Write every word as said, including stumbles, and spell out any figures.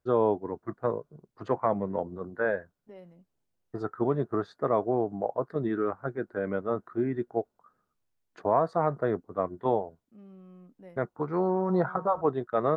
적으로 불편 부족함은 없는데 네네. 그래서 그분이 그러시더라고. 뭐 어떤 일을 하게 되면은 그 일이 꼭 좋아서 한다기보담도 음 네. 그냥 꾸준히 하다 아 보니까는